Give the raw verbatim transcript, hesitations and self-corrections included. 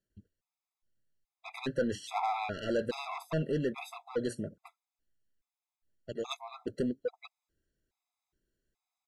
انت مش على درجان ايه اللي بيحصل في جسمك بيتم